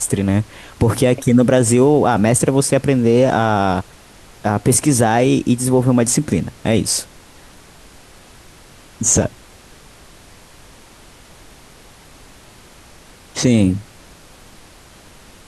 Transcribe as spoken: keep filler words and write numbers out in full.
mestre, né? Porque aqui no Brasil, a mestre é você aprender a, a pesquisar e, e desenvolver uma disciplina. É isso. Isso. Sim.